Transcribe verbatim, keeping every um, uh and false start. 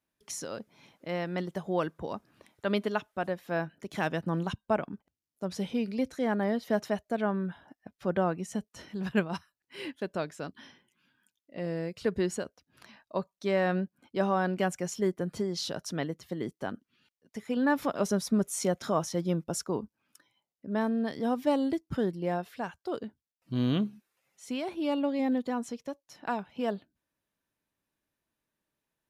byxor eh, med lite hål på. De är inte lappade för det kräver att någon lappar dem. De ser hyggligt rena ut för jag tvättade dem på dagiset eller vad det var för ett tag sedan. Eh, klubbhuset. Och eh, jag har en ganska sliten t-shirt som är lite för liten. Till skillnad från, och sen smutsiga, trasiga gympaskor. Men jag har väldigt prydliga flätor. Mm. Ser hel och ren ut i ansiktet. Ja, ah, hel.